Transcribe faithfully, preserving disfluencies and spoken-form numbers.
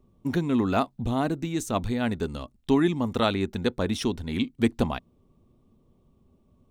അംഗങ്ങളുള്ള ഭാരതീയ സഭയാണിതെന്ന് തൊഴിൽ മന്ത്രാലയത്തിന്റെ പരിശോധനയിൽ വ്യക്തമായി